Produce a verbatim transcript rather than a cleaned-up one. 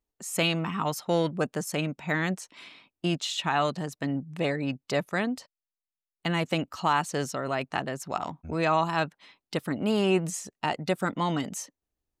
same household with the same parents, each child has been very different. And I think classes are like that as well. We all have different needs at different moments.